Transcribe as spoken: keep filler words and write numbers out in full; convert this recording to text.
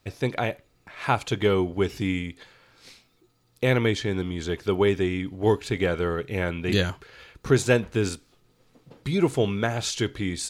I think I have to go with the animation and the music, the way they work together, and they yeah. present this beautiful masterpiece